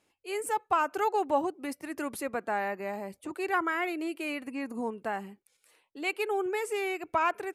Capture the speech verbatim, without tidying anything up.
इन सब पात्रों को बहुत विस्तृत रूप से बताया गया है, चूँकि रामायण इन्हीं के इर्द गिर्द घूमता है। लेकिन उनमें से एक पात्र